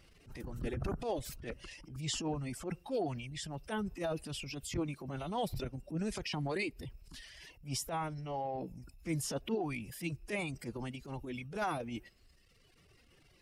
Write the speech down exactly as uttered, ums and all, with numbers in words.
con delle proposte, vi sono i forconi, vi sono tante altre associazioni come la nostra con cui noi facciamo rete, vi stanno pensatori, think tank come dicono quelli bravi,